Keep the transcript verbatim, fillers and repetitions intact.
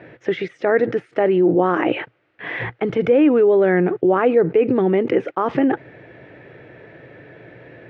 so she started to study why. And today we will learn why your big moment is often